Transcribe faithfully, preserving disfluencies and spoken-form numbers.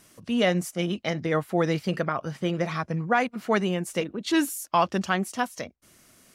the end state, and therefore they think about the thing that happened right before the end state, which is oftentimes testing.